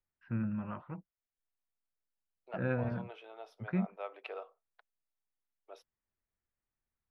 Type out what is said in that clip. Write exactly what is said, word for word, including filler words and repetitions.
من مرة أخرى. لا، ما آه، اظنش ان انا سمعت أوكي. عن ده قبل كده. بس